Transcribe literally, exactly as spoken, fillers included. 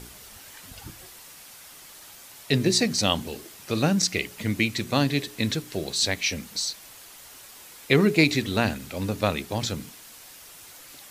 In this example, the landscape can be divided into four sections. Irrigated land on the valley bottom,